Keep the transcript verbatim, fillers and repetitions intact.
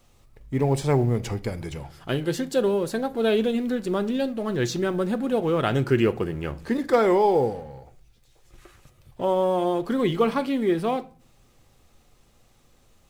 이런 거 찾아보면 절대 안 되죠. 아니, 그러니까 실제로 생각보다 일은 힘들지만 일 년 동안 열심히 한번 해보려고요 라는 글이었거든요. 그니까요. 어, 그리고 이걸 하기 위해서